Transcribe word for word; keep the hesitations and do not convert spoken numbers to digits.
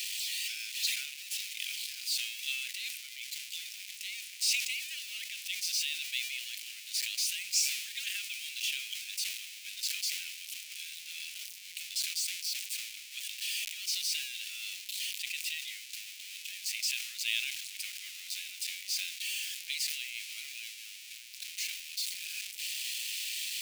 It's kind of awful. Yeah. Yeah. So, uh, Dave, I mean, completely. Dave, see, Dave had a lot of good things to say that made me, like, want to discuss things. So we're going to have them on the show at some point. We've been discussing that with him, and, uh, we can discuss things further. But he also said, um, to continue to what, what Dave said, he said Rosanna, because we talked about Rosanna, too. He said, basically, I don't know where my whole shit was.